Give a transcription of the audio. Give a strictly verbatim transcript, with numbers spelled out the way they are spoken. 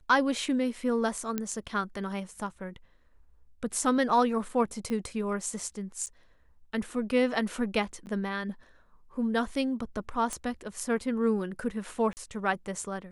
I wish you may feel less on this account than I have suffered, but summon all your fortitude to your assistance, and forgive and forget the man whom nothing but the prospect of certain ruin could have forced to write this letter.